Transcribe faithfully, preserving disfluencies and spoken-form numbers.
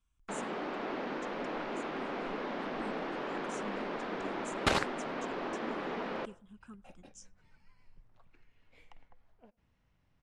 Given her confidence.